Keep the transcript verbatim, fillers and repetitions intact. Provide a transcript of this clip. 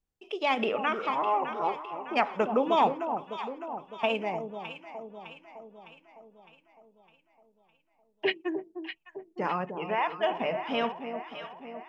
cái giai điệu nó khó, khó, khó nhập được đúng không? Hay là trời ơi, chị rap nó phải theo